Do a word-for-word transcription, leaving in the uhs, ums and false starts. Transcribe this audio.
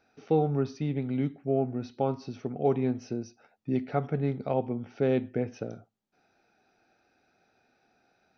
With the film receiving lukewarm responses from audiences, the accompanying album fared better.